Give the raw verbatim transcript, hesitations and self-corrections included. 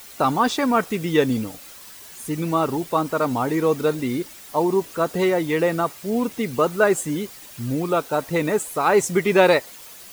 ತಮಾಷೆ ಮಾಡ್ತಿದೀಯ ನೀನು. ಸಿನಿಮಾ ರೂಪಾಂತರ ಮಾಡಿರೋದ್ರಲ್ಲಿ ಅವ್ರು ಕಥೆಯ ಎಳೆನ ಪೂರ್ತಿ ಬದ್ಲಾಯ್ಸಿ ಮೂಲ ಕಥೆನೇ ಸಾಯಿಸ್ಬಿಟ್ಟಿದ್ದಾರೆ.